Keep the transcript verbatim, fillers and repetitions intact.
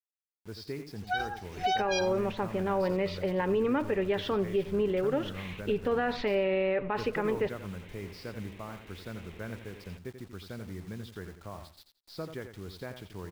Hemos sancionado en, es, en la mínima, pero ya son diez mil euros y todas eh, básicamente...